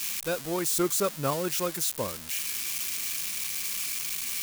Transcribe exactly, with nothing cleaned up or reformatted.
That voice soaks up knowledge like a sponge.